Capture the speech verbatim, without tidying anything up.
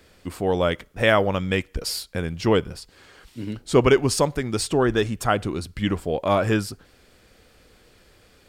for like, hey, I want to make this and enjoy this. Mm-hmm. So, but it was something, the story that he tied to it was beautiful. Uh, his